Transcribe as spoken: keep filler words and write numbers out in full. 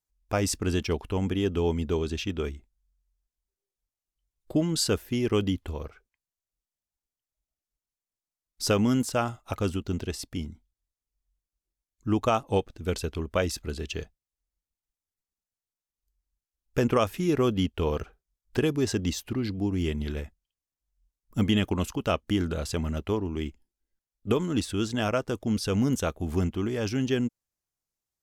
paisprezece octombrie două mii douăzeci și doi. Cum să fii roditor? Sămânța a căzut între spini. Luca opt, versetul paisprezece. Pentru a fi roditor, trebuie să distrugi buruienile. În binecunoscuta pildă a semănătorului, Domnul Iisus ne arată cum sămânța cuvântului ajunge în